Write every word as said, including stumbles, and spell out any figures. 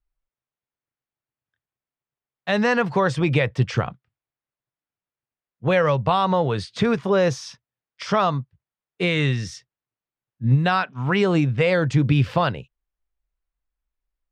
And then, of course, we get to Trump. Where Obama was toothless, Trump is not really there to be funny.